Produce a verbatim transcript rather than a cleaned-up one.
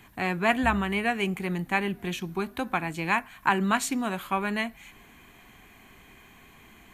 eh, ver la manera de incrementar el presupuesto para llegar al máximo de jóvenes